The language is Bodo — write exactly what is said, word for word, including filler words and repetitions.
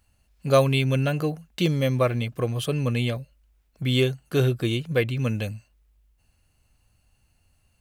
गावनि मोन्नांगौ टीम मेम्बारनि प्रम'शन मोनैयाव बियो गोहो गैयै बायदि मोनदों।